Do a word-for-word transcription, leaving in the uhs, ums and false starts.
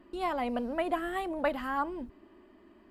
นี่อะไรมันไม่ได้มึงไปทำ